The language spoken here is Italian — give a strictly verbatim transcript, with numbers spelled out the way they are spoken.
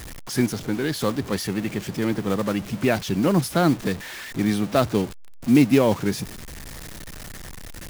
senza spendere i soldi. Poi se vedi che effettivamente quella roba lì ti piace nonostante il risultato mediocre,